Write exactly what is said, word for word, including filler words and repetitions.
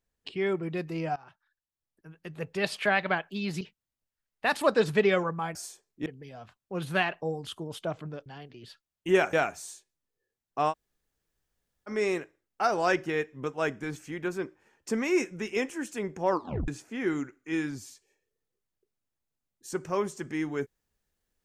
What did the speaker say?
Cube, who did the uh, the diss track about Easy. That's what this video reminds yeah. me of. Was that old school stuff from the nineties? Yeah. Yes. Uh, I mean, I like it, but like this feud doesn't. To me, the interesting part of this feud is supposed to be with